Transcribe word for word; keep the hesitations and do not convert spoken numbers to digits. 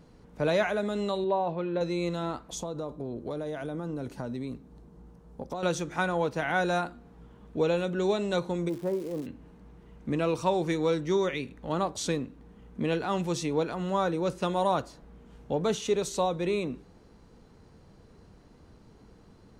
فليعلمن الله الذين صدقوا وليعلمن الكاذبين. وقال سبحانه وتعالى: ولنبلونكم بشيء من الخوف والجوع ونقص من الأنفس والأموال والثمرات وبشر الصابرين